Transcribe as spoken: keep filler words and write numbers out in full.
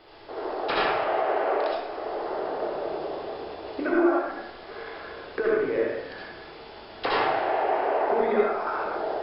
You know what? Good kid.